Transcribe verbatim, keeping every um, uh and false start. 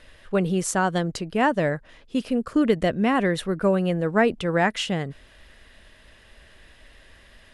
When he saw them together, he concluded that matters were going in the right direction.